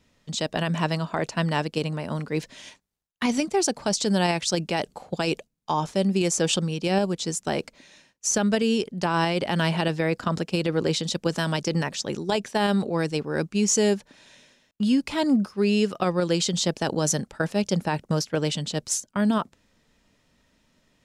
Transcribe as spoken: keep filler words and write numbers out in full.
relationship and I'm having a hard time navigating my own grief. I think there's a question that I actually get quite often via social media, which is like, somebody died and I had a very complicated relationship with them. I didn't actually like them or they were abusive. You can grieve a relationship that wasn't perfect. In fact, most relationships are not.